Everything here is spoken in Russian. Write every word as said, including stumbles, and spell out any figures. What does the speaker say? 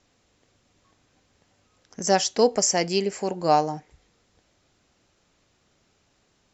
за что посадили фургала